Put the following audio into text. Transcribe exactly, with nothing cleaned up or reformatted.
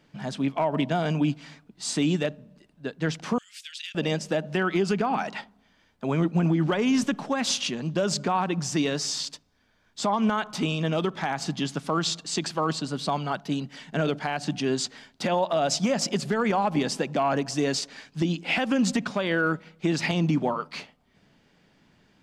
As we've already done, we see that there's proof, there's evidence that there is a God. And when we, when we raise the question, does God exist? Psalm nineteen and other passages, the first six verses of Psalm nineteen and other passages tell us, yes, it's very obvious that God exists. The heavens declare his handiwork.